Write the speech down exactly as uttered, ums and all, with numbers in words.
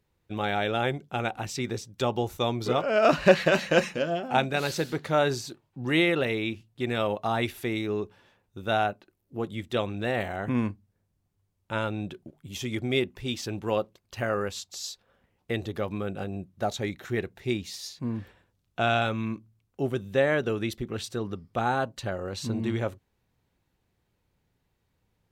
in my eye line, and I, I see this double thumbs up. And then I said, because really, you know, I feel that what you've done there, mm. and so you've made peace and brought terrorists into government, and that's how you create a peace. Mm. Um, over there, though, these people are still the bad terrorists, and mm. do we have